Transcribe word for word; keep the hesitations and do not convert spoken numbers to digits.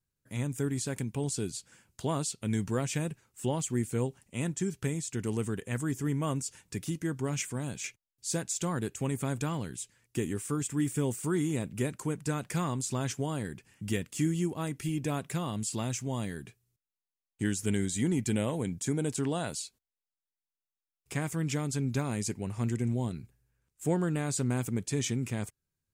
and thirty second pulses. Plus, a new brush head, floss refill, and toothpaste are delivered every three months to keep your brush fresh. Sets start at twenty-five dollars. Get your first refill free at getquip.com slash wired. Getquip.com slash wired. Here's the news you need to know in two minutes or less. Katherine Johnson dies at one hundred and one. Former NASA mathematician Katherine